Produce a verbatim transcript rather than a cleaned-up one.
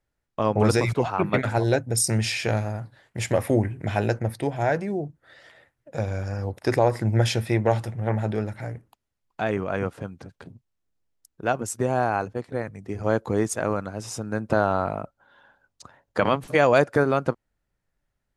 اه، هو مولات زي مفتوحة مول في عامة. محلات بس مش آه، مش مقفول، محلات مفتوحة عادي و... آه وبتطلع بقى تتمشى فيه براحتك من غير ما حد يقول لك حاجة. ايوه ايوه فهمتك. لا بس دي على فكرة يعني دي هواية كويسة اوي. انا حاسس ان انت كمان في اوقات كده لو انت